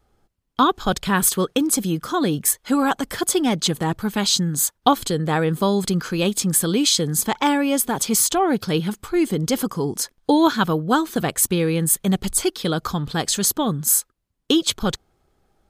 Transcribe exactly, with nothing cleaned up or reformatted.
Our podcast will interview colleagues who are at the cutting edge of their professions. Often they're involved in creating solutions for areas that historically have proven difficult, or have a wealth of experience in a particular complex response. Each podcast